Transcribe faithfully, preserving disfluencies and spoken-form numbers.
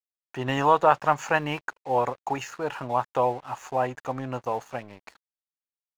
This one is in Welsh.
Bu'n aelod o Adran Ffrenig o'r Gweithwyr Rhyngwladol a Phlaid Gomiwnyddol Ffrengig.